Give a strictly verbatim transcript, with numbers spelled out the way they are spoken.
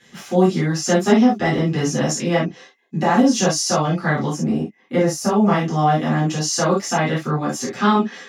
full years since I have been in business. And that is just so incredible to me. It is so mind-blowing, and I'm just so excited for what's to come.